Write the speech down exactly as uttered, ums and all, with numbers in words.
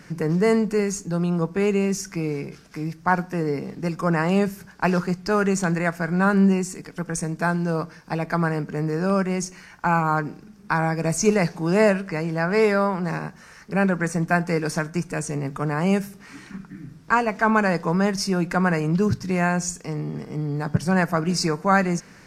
intendentes, Domingo Pérez, que, que es parte de, del CONAEF, a los gestores, Andrea Fernández, representando a la Cámara de Emprendedores, a, a Graciela Escuder, que ahí la veo, una gran representante de los artistas en el CONAEF, a la Cámara de Comercio y Cámara de Industrias, en, en la persona de Fabricio Juárez,